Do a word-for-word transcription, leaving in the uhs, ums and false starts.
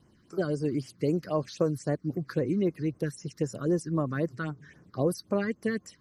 Also ich denke auch schon seit dem Ukraine-Krieg, dass sich das alles immer weiter ausbreitet.